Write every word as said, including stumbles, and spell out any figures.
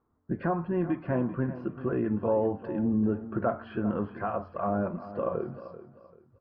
The company became principally involved in the production of cast iron stoves.